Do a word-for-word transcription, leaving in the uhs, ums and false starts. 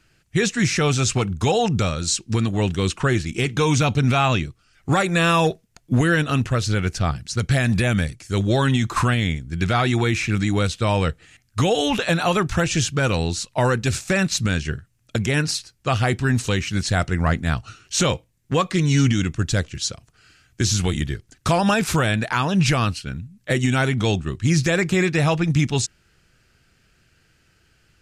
History shows us what gold does when the world goes crazy. It goes up in value. Right now, we're in unprecedented times. The pandemic, the war in Ukraine, the devaluation of the U S dollar. Gold and other precious metals are a defense measure against the hyperinflation that's happening right now. So, what can you do to protect yourself? This is what you do. Call my friend Alan Johnson at United Gold Group. He's dedicated to helping people